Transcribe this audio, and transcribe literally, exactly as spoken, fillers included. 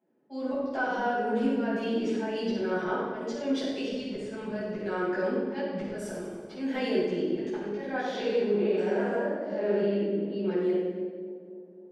पूर्वोक्ताः रूढिवादी ईसाई जनाः पञ्चविंशतिः डिसेम्बर् दिनाङ्कं तत् दिवसं चिह्नयन्ति यत् अन्ताराष्ट्रियरूपेण जनवरी इति मन्यते।